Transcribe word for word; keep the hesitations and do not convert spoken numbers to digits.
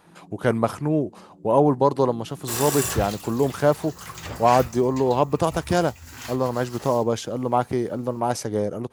وكان مخنوق. واول برضه لما شاف الضابط يعني كلهم خافوا، وقعد يقول له هات بطاقتك يالا. قال له انا معيش بطاقه يا باشا. قال له معاك ايه؟ قال له انا معايا سجاير. قال له